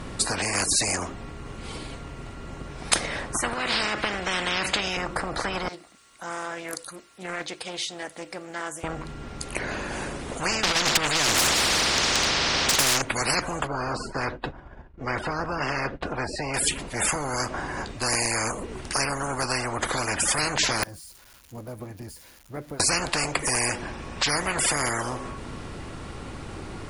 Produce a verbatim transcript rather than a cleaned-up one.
So what happened then after you completed uh, your your education at the gymnasium? We went away. And what happened was that my father had received before the, uh, I don't know whether you would call it franchise, whatever it is, representing a German firm